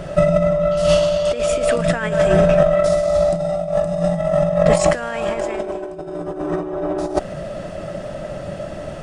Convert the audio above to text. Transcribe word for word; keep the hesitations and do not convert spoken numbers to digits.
This is what I think. The sky has ended.